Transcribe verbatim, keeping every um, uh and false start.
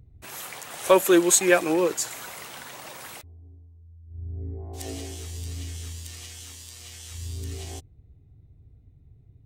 Hopefully we'll see you out in the woods.